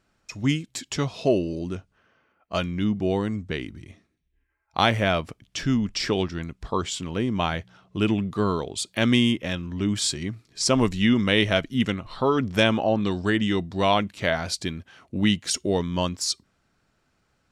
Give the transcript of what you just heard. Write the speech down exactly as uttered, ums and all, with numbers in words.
Sweet to hold a newborn baby. I have two children personally, my little girls, Emmy and Lucy. Some of you may have even heard them on the radio broadcast in weeks or months.